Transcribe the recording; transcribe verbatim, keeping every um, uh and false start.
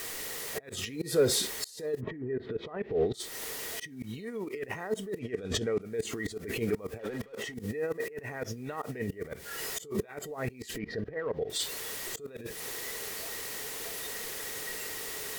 As Jesus said to his disciples, to you it has been given to know the mysteries of the kingdom of heaven, but to them it has not been given. So that's why he speaks in parables. So that it,